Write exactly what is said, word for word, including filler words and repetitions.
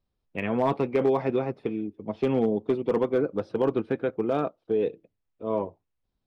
يعني هم اه جابوا واحد واحد في ال- في الماتشين وكسبوا ضربات جزاء، بس برضو الفكره كلها في اه